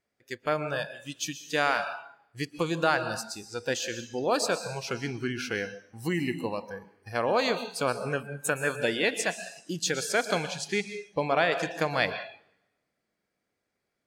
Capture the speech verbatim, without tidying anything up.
таке певне відчуття відповідальності за те, що відбулося, тому що він вирішує вилікувати героїв, це не, це не вдається, і через це в тому числі помирає тітка Мей.